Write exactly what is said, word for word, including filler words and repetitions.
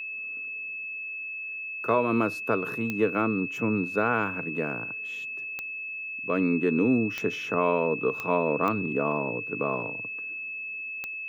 کامم از تلخی غم چون زهر گشت، بانگ نوش شاد و خواران یاد باد.